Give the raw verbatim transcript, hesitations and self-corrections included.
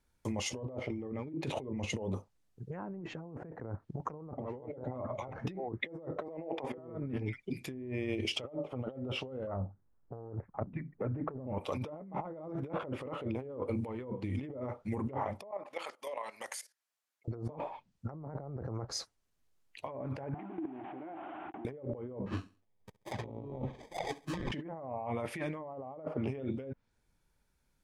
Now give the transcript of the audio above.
المشروع ده عشان لو نويت تدخل المشروع ده. يعني مش أول فكرة، ممكن أقول لك انا بقول مشروع لك تاني. ه- هديك قول. كذا كذا نقطه فعلا، يعني كنت اشتغلت في المجال ده شويه يعني. قول. هديك اديك كذا نقطه. انت اهم حاجه عايزك تدخل الفراخ اللي هي البياض دي، ليه بقى مربحه؟ طبعا انت داخل تدور على المكسب، بالظبط. صح؟ أهم حاجة عندك المكسب. اه انت هتجيب الفراخ اللي هي البياض دي، تمشي بيها على في انواع العلف اللي هي البادي